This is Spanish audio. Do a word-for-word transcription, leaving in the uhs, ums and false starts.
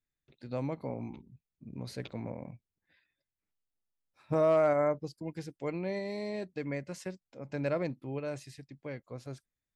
Te toma como, no sé, como, ah, pues como que se pone, te mete a hacer, a tener aventuras y ese tipo de cosas.